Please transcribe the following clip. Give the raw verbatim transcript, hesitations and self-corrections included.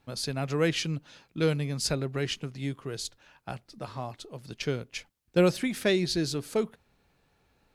us in adoration, learning and celebration of the Eucharist at the heart of the Church. There are three phases of folk